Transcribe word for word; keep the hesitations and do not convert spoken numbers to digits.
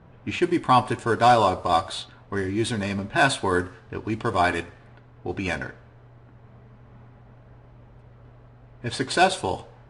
You should be prompted for a dialog box where your username and password that we provided will be entered. If successful,